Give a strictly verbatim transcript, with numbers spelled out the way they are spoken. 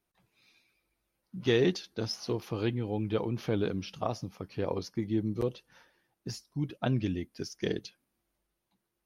Geld, das zur Verringerung der Unfälle im Straßenverkehr ausgegeben wird, ist gut angelegtes Geld.